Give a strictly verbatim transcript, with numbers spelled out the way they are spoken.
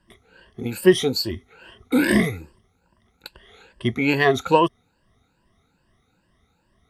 and efficiency. Keeping your hands close.